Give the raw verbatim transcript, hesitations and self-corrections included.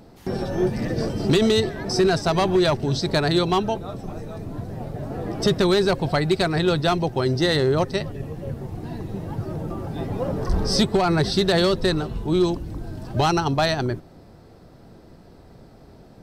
Mimi sina sababu ya kuhusika na hiyo mambo. Sitaweza kufaidika na hilo jambo kwa njia yoyote. Sikuwa na shida yote na huyu bwana ambaye ame